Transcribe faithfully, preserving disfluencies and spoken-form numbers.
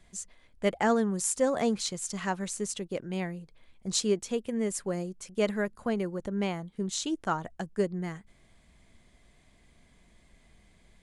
that Ellen was still anxious to have her sister get married, and she had taken this way to get her acquainted with a man whom she thought a good match.